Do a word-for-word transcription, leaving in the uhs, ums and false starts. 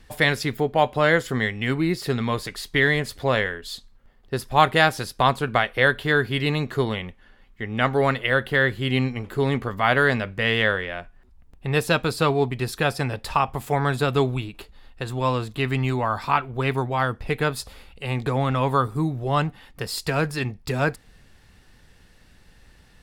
Fantasy football players, from your newbies to the most experienced players. This podcast is sponsored by Air Care Heating and Cooling, your number one air care heating and cooling provider in the Bay Area. In this episode, we'll be discussing the top performers of the week, as well as giving you our hot waiver wire pickups and going over who won the studs and duds.